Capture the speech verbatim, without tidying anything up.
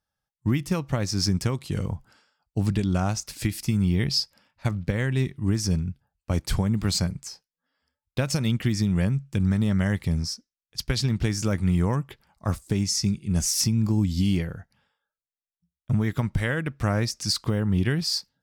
Retail prices in Tokyo over the last fifteen years have barely risen by twenty percent. That's an increase in rent that many Americans, especially in places like New York, are facing in a single year. And when you compare the price to square meters,